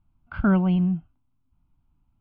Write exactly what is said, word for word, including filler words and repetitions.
curling,